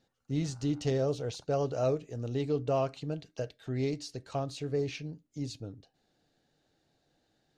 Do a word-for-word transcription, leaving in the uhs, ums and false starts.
These details are spelled out in the legal document that creates the conservation easement.